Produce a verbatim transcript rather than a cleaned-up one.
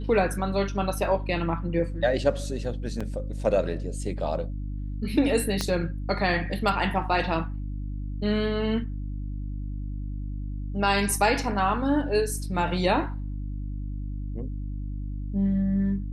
cool. Als Mann sollte man das ja auch gerne machen dürfen. Ja, ich hab's, ich hab's ein bisschen verdaddelt jetzt hier gerade. Ist nicht schlimm. Okay, ich mache einfach weiter. Hm. Mein zweiter Name ist Maria. Hm.